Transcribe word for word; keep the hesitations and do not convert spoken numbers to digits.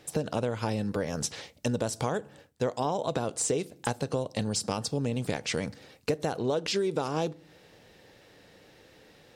than other high-end brands. And the best part? They're all about safe, ethical, and responsible manufacturing. Get that luxury vibe